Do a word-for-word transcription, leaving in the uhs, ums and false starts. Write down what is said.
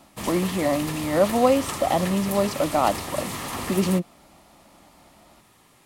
Were you hearing your voice, the enemy's voice, or God's voice? Because you